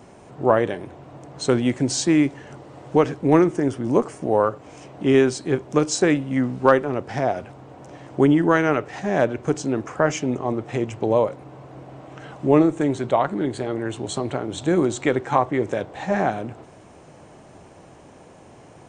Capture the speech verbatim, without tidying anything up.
writing. So that you can see what one of the things we look for is, if, let's say you write on a pad. When you write on a pad, it puts an impression on the page below it. One of the things that document examiners will sometimes do is get a copy of that pad